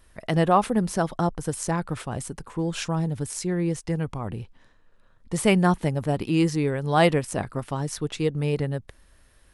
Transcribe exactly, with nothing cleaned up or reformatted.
and had offered himself up as a sacrifice at the cruel shrine of a serious dinner party, to say nothing of that easier and lighter sacrifice which he had made in a